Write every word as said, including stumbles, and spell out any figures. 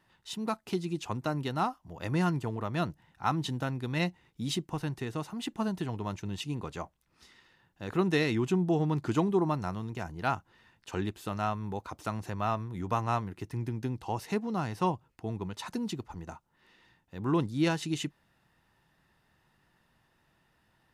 심각해지기 전 단계나 뭐 애매한 경우라면 암 진단금의 이십 퍼센트에서 삼십 퍼센트 정도만 주는 식인 거죠. 그런데 요즘 보험은 그 정도로만 나누는 게 아니라 전립선암, 뭐 갑상샘암, 유방암 이렇게 등등등 더 세분화해서 보험금을 차등 지급합니다. 물론 이해하시기 쉽